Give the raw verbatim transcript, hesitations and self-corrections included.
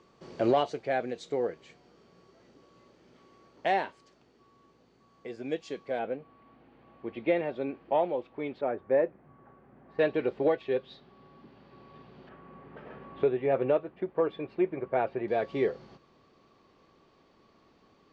and lots of cabinet storage. Aft is the midship cabin, which again has an almost queen-size bed centered athwartships, so that you have another two-person sleeping capacity back here.